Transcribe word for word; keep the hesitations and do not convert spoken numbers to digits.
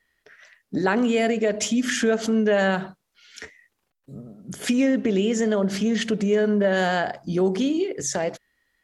langjähriger, tiefschürfender, viel belesener und viel studierender Yogi, seit